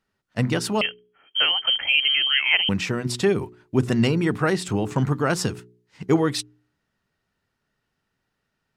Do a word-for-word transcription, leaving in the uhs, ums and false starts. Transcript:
And guess what? Insurance too, with the Name Your Price tool from Progressive. It works